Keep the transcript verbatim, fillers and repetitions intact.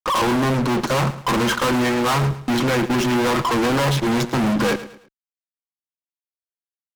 ahulmentuta ordezkariengan isla ikusi beharko dela sinesten dute.